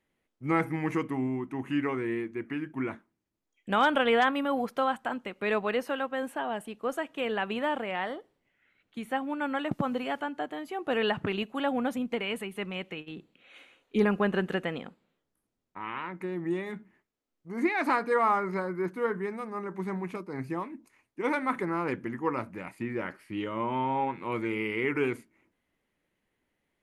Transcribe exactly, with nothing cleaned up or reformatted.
No es mucho tu, tu giro de, de película. No, en realidad a mí me gustó bastante, pero por eso lo pensaba, así cosas que en la vida real quizás uno no les pondría tanta atención, pero en las películas uno se interesa y se mete y, y lo encuentra entretenido. Ah, qué bien. Sí, o sea, te iba, o sea, estuve viendo, no le puse mucha atención. Yo sé más que nada de películas de así de acción o de héroes.